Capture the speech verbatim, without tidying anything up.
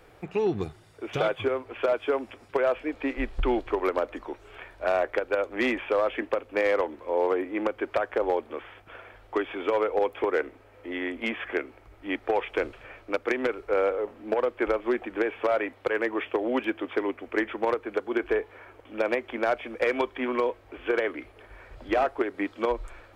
klub. Sad ću, vam, sad ću vam pojasniti i tu problematiku. A, kada vi sa vašim partnerom ovaj, imate takav odnos koji se zove otvoren i iskren i pošten, na primjer, e, morate razvojiti dve stvari pre nego što uđete u celu tu priču, morate da budete na neki način emotivno zreli. Jako je bitno